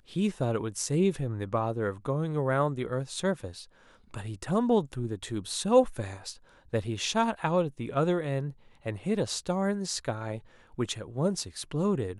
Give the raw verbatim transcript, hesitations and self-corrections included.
He thought it would save him the bother of going around the Earth's surface, but he tumbled through the tube so fast that he shot out at the other end and hit a star in the sky, which at once exploded.